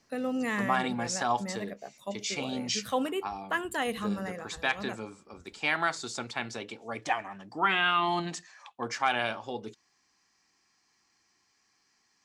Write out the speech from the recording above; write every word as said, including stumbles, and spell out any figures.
เพื่อนร่วมงาน reminding หรือแบบ myself แม้แต่ to กับแบบครอบ to ครัวเลยคือ change เขาไม่ได้ตั้ง um, ใจทำอะไร the, the หรอกค่ะแต่ว่า perspective แบบ of, of the camera. So sometimes I get right down on the ground or try to hold the